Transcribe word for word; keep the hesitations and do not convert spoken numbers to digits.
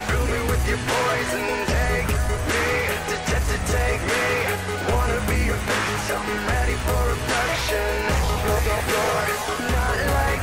Fill me with your poison, take me to t- to take me. Wanna be your bitch, I'm ready for abduction. You're not like